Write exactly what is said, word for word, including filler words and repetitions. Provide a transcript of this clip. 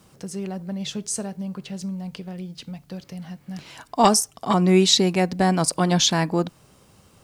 az életben, és hogy szeretnénk, hogyha ez mindenkivel így megtörténhetne. Az a nőiségedben, az anyaságod